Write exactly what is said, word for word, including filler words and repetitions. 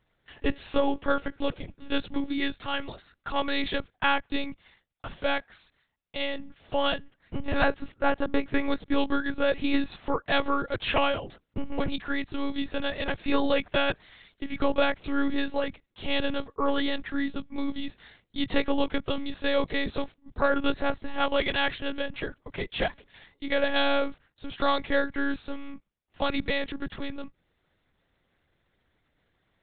It's so perfect looking. This movie is timeless. Combination of acting, effects, and fun. And that's that's a big thing with Spielberg, is that he is forever a child when he creates movies, and I, and I feel like that if you go back through his like canon of early entries of movies, you take a look at them, you say, okay, so part of this has to have like an action adventure. Okay, check. You gotta have some strong characters, some funny banter between them.